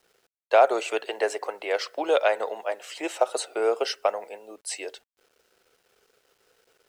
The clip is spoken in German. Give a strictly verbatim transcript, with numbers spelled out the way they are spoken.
Dadurch wird in der Sekundärspule eine um ein Vielfaches höhere Spannung induziert.